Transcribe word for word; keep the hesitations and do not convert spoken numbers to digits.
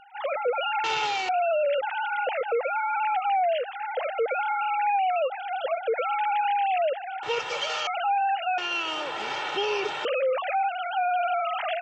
Portugal!